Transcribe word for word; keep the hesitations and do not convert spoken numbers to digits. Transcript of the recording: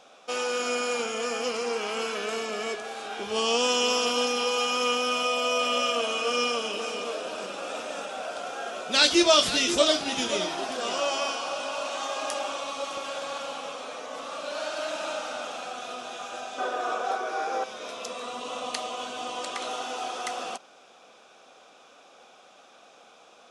نگی باختی خودت میدونی.